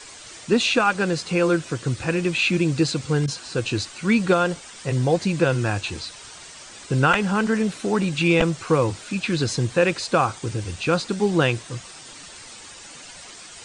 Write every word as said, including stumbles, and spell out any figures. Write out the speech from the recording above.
This shotgun is tailored for competitive shooting disciplines such as three-gun and multi-gun matches. The nine forty G M Pro features a synthetic stock with an adjustable length of